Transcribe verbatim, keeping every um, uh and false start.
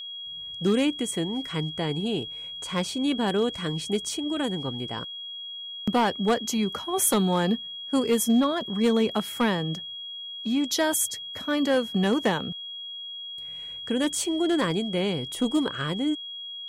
노래의 뜻은 간단히 자신이 바로 당신의 친구라는 겁니다. But what do you call someone who is not really a friend? You just kind of know them. 그러나 친구는 아닌데 조금 아는